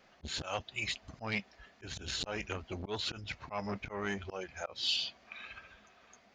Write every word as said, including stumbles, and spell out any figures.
The southeast point is the site of the Wilsons Promontory Lighthouse.